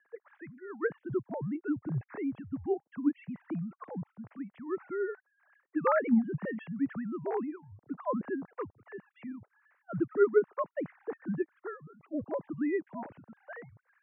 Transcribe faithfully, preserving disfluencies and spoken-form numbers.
Next finger rested upon the opened page of the book to which he seemed constantly to refer, dividing his attention between the volume, the contents of the test tube, and the progress of a second experiment, or possibly a part of the same.